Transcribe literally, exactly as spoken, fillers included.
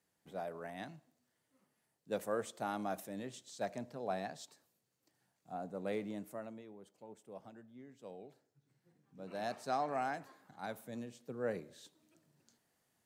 I ran. The first time I finished, second to last. Uh, the lady in front of me was close to one hundred years old, but that's all right. I finished the race.